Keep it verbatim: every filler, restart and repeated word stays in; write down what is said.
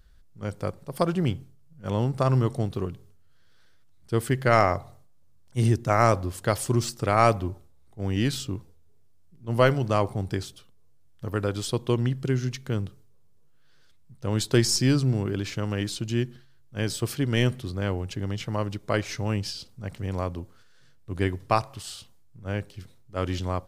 Mas tá, tá fora de mim. Ela não tá no meu controle. Se eu ficar irritado, ficar frustrado com isso, não vai mudar o contexto. Na verdade, eu só estou me prejudicando. Então, o estoicismo, ele chama isso de, né, sofrimentos, né? Ou antigamente chamava de paixões, né? Que vem lá do, do grego pathos, né? Que dá origem lá